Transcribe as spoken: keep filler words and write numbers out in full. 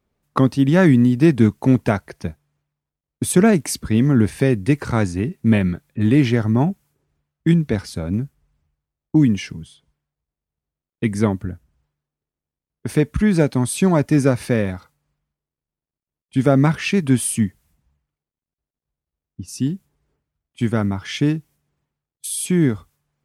quand il y a une idée de contact. Cela exprime le fait d'écraser, même légèrement, une personne ou une chose. Exemple. Fais plus attention à tes affaires. Tu vas marcher dessus. Ici, tu vas marcher sur